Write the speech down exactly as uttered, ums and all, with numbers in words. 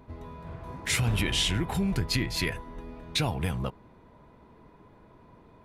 穿越时空的界限，照亮了